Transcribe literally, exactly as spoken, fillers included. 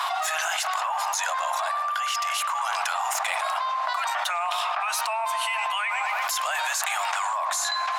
Vielleicht brauchen Sie aber auch einen richtig coolen Draufgänger. Guten Tag, was darf ich Ihnen bringen? Zwei Whisky on the Rocks.